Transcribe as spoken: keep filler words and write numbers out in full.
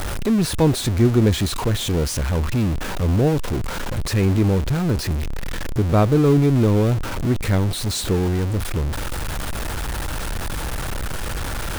In response to Gilgamesh's question as to how he, a mortal, attained immortality, the Babylonian Noah recounts the story of the flood.